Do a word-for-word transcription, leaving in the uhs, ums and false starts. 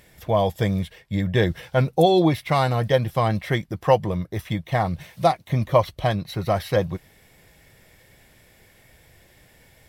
worthwhile things you do. And always try and identify and treat the problem if you can. That can cost pence, as I said.